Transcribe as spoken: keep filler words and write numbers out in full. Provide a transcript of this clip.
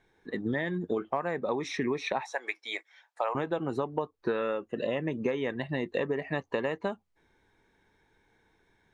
الإدمان والحوار هيبقى وِش لوِش أحسن بكتير، فلو نقدر نضبّط في الأيام الجاية إن إحنا نتقابل إحنا التلاتة